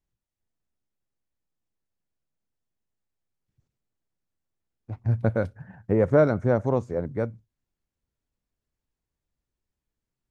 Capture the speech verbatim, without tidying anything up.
هي فعلا فيها فرص يعني بجد.